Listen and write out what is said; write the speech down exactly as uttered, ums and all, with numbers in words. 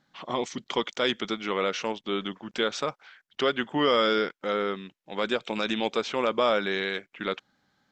Un food truck taille, peut-être j'aurai la chance de, de goûter à ça. Toi, du coup, euh, euh, on va dire ton alimentation là-bas, elle est, tu la trouves.